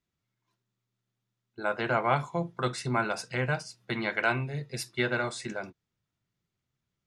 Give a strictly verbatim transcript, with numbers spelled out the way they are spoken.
Ladera abajo, próxima a Las Heras, Peña Grande, es piedra oscilante.